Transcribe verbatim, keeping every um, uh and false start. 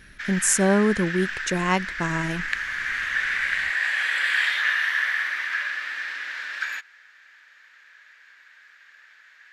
And so the week dragged by.